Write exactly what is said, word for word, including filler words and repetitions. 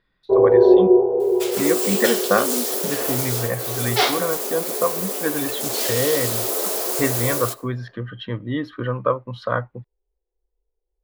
história assim. E eu fiquei interessado nesse universo de leitura, né? Porque antes eu estava muito preso ali assistindo série, revendo as coisas que eu já tinha visto, porque eu já não estava com saco